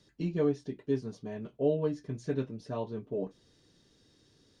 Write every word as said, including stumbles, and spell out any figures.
Egoistic businessmen always consider themselves important.